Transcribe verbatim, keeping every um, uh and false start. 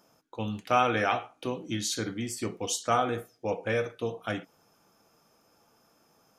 Con tale atto il servizio postale fu aperto ai